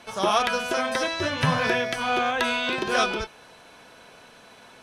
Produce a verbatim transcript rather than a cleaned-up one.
साध संगत मोहे पाई जब